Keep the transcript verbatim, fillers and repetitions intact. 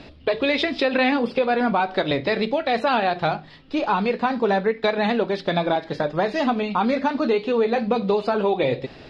Speculation चल रहे हैं, उसके बारे में बात कर लेते हैं। रिपोर्ट ऐसा आया था कि आमिर खान कोलैबोरेट कर रहे हैं लोकेश कनगराज के साथ। वैसे हमें आमिर खान को देखे हुए लगभग दो साल हो गए थे।